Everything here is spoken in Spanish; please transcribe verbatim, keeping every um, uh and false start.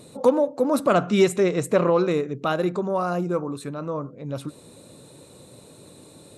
¿Cómo, cómo es para ti este, este rol de, de padre y cómo ha ido evolucionando en las últimas?